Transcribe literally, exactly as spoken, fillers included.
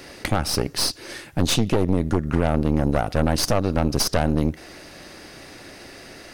classics. And she gave me a good grounding in that. And I started understanding